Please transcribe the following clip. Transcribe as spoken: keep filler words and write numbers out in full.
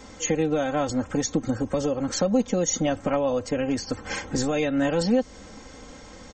Череда разных преступных и позорных событий осенью от провала террористов из военной разведки.